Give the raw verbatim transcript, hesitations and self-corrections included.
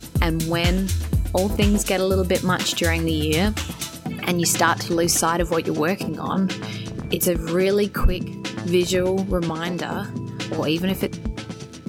And when all things get a little bit much during the year and you start to lose sight of what you're working on, it's a really quick visual reminder, or even if it